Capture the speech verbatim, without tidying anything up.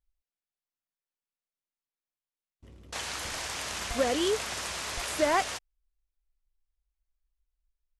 Ready, set,